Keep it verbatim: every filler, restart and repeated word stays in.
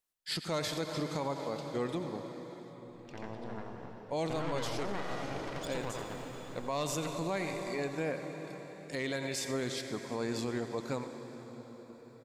Şu karşıda kuru kavak var. Gördün mü? Oradan başlıyorum. Evet. E bazıları kolay, yine de eğlencesi böyle çıkıyor. Kolayı zoru yok. Bakalım